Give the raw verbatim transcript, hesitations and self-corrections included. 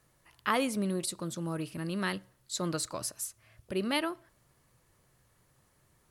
a disminuir su consumo de origen animal son dos cosas. Primero,